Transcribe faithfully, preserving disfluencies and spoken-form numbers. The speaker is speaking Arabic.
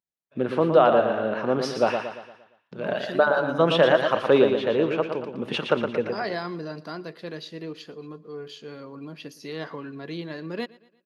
من الفندق على حمام السباحة. بقى ماشي. بقى نظام شاليهات حرفيًا، شاليه وشط وما فيش أكتر من لا كده. يا عم، ده انت عندك شارع الشيري والش... والمب... والش... والممشى السياح والمارينا المارينا